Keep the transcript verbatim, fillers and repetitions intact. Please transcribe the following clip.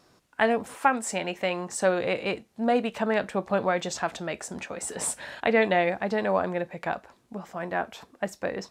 I don't fancy anything, so it, it may be coming up to a point where I just have to make some choices. I don't know. I don't know what I'm going to pick up. We'll find out, I suppose.